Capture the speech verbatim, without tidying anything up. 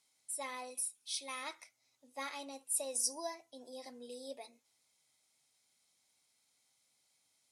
Sals Schlag war eine Zäsur in ihrem Leben.